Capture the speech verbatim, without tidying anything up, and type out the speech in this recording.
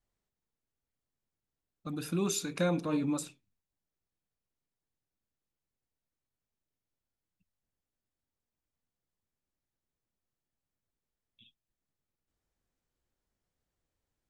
طب الفلوس كام طيب مثلا؟